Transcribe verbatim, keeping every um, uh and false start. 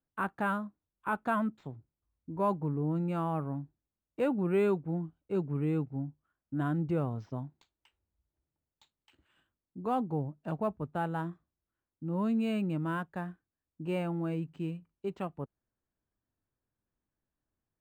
akaụntụ Google onye ọrụ, egwuregwu egwuregwu na ndị ọzọ. Google ekwupụtala na onye enyemaka ga-enwe ike ịchọpụta